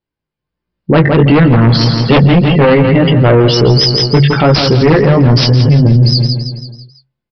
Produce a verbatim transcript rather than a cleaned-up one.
Like the deer mouse, it may carry hantaviruses, which cause severe illness in humans.